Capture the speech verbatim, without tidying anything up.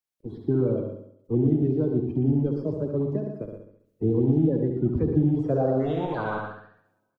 Parce que euh, on y est déjà depuis mille neuf cent cinquante-quatre et on y est avec près de mille salariés à,